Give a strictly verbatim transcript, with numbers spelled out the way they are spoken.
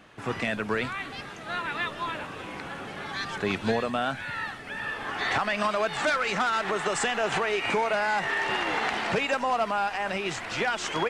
For Canterbury. Steve Mortimer. Coming onto it very hard was the centre three-quarter. Peter Mortimer, and he's just...